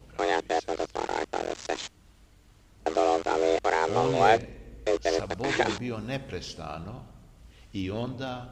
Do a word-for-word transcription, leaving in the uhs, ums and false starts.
anyát percet van rajta az összes a dolog, ami korábban volt. Sa Bog je bio neprestano i onda